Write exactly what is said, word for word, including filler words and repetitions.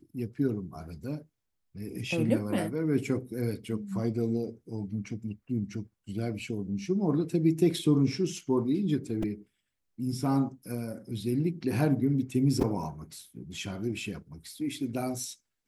yapıyorum arada. E, Öyle eşimle mi? beraber ve çok evet çok faydalı olduğunu, çok mutluyum, çok güzel bir şey olduğunu düşünüyorum. Orada tabii tek sorun şu, spor deyince tabii insan e, özellikle her gün bir temiz hava almak istiyor. Dışarıda bir şey yapmak istiyor. İşte dans